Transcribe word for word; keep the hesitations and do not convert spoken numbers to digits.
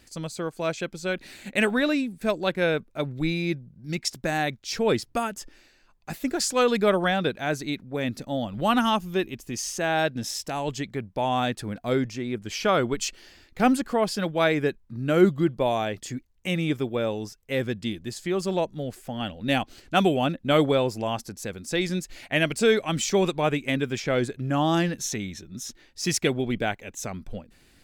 Semester of Flash episode, and it really felt like a, a weird mixed bag choice, but I think I slowly got around it as it went on. One half of it, it's this sad, nostalgic goodbye to an O G of the show, which comes across in a way that no goodbye to any of the Wells ever did. This feels a lot more final. Now, number one, no Wells lasted seven seasons. And number two, I'm sure that by the end of the show's nine seasons, Sisko will be back at some point.